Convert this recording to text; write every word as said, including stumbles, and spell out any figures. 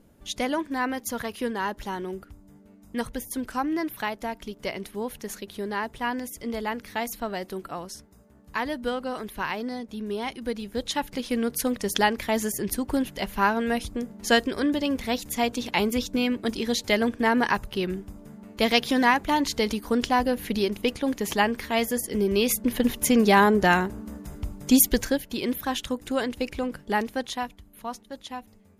Stellungnahme zur Regionalplanung. Noch bis zum kommenden Freitag liegt der Entwurf des Regionalplanes in der Landkreisverwaltung aus. Alle Bürger und Vereine, die mehr über die wirtschaftliche Nutzung des Landkreises in Zukunft erfahren möchten, sollten unbedingt rechtzeitig Einsicht nehmen und ihre Stellungnahme abgeben. Der Regionalplan stellt die Grundlage für die Entwicklung des Landkreises in den nächsten fünfzehn Jahren dar. Dies betrifft die Infrastrukturentwicklung, Landwirtschaft, Forstwirtschaft,